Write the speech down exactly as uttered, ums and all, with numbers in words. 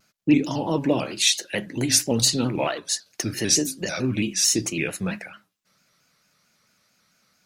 We are obliged, at least once in our lives, to visit the holy city of Mecca.